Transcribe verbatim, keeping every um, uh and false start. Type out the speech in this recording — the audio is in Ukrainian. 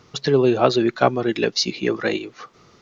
Постріли й газові камери для всіх євреїв